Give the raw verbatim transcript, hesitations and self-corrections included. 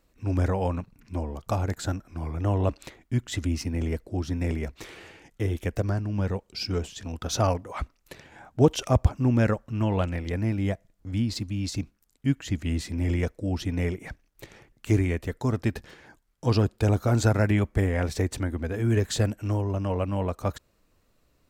Numero on nolla kahdeksan nolla nolla yksi viisi neljä kuusi neljä, eikä tämä numero syö sinulta saldoa. WhatsApp-numero nolla neljä neljä viisi viisi yksi viisi neljä kuusi neljä. Kirjeet ja kortit osoitteella Kansanradio P L seitsemänkymmentäyhdeksän nolla nolla nolla kaksi.